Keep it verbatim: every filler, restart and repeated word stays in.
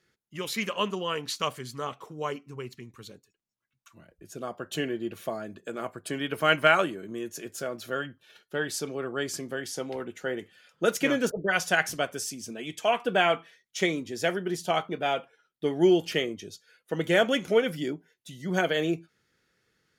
you'll see the underlying stuff is not quite the way it's being presented. Right. It's an opportunity to find an opportunity to find value. I mean, it's, it sounds very, very similar to racing, very similar to trading. Let's get yeah. into some brass tacks about this season. Now, you talked about changes. Everybody's talking about the rule changes. From a gambling point of view, do you have any